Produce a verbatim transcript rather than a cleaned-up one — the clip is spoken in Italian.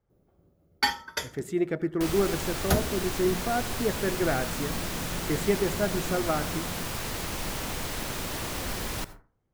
Efesini capitolo due versetto otto dice: infatti è per grazia che siete stati salvati